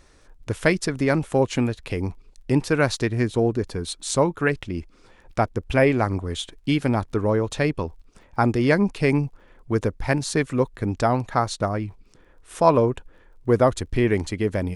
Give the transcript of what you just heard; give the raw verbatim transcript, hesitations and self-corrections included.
The fate of the unfortunate king interested his auditors so greatly that the play languished even at the royal table, and the young king, with a pensive look and downcast eye, followed, without appearing to give any